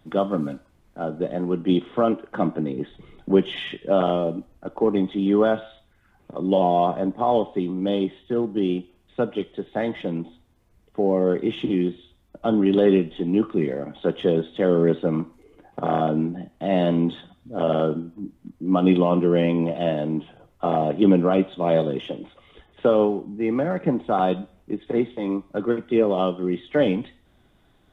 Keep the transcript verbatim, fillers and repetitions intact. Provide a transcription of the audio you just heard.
government uh, the, and would be front companies, which, uh, according to U S law and policy, may still be subject to sanctions for issues unrelated to nuclear, such as terrorism um, and uh, money laundering and uh, human rights violations. So the American side is facing a great deal of restraint